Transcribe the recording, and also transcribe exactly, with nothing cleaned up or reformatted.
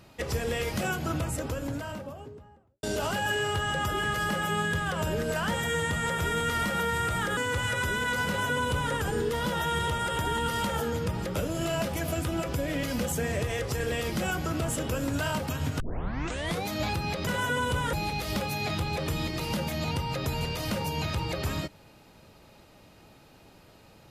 चलेगा तो बस बल्ला अल्लाह के फजल करम से चलेगा तो बस बल्ला